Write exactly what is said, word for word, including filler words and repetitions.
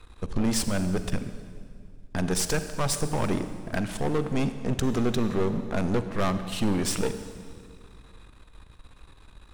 the policeman with him, and they stepped past the body and followed me into the little room and looked round curiously.